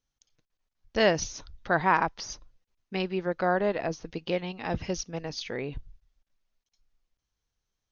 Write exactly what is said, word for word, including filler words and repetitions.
This, perhaps, may be regarded as the beginning of his ministry.